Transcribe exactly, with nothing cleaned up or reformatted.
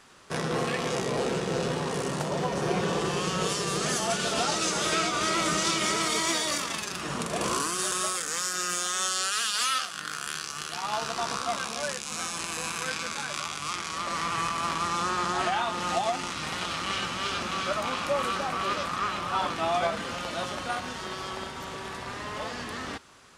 Nou, dat is het dan.